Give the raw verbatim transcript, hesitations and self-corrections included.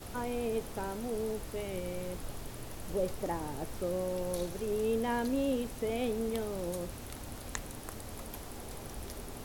a esta mujer, vuestra sobrina, mi señor.